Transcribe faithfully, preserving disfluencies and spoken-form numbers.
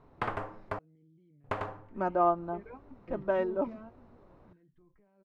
Madonna, che bello.